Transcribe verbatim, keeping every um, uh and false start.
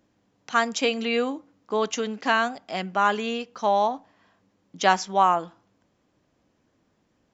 Pan Cheng Lui Goh Choon Kang and Balli Kaur Jaswal